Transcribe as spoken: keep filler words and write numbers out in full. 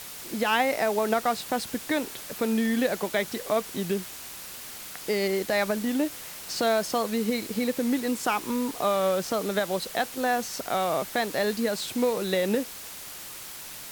jeg er jo nok også først begyndt for nylig at gå rigtig op i det. Øh, da jeg var lille, så sad vi he- hele familien sammen og sad med hver vores atlas og fandt alle de her små lande.